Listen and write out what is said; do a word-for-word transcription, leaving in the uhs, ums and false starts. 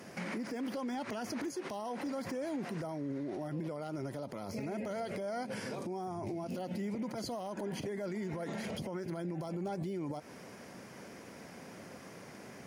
E temos também a praça principal, que nós temos que dar um, uma melhorada naquela praça, né? Para que é uma, um atrativo do pessoal quando chega ali, vai, principalmente vai no Bar do Nadinho, no bar...